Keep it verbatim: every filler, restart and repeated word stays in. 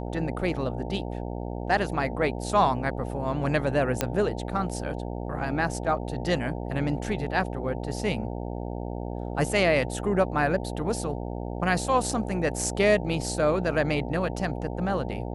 in the cradle of the deep. That is my great song I perform whenever there is a village concert, or I am asked out to dinner and am entreated afterward to sing. I say I had screwed up my lips to whistle, when I saw something that scared me so that I made no attempt at the melody.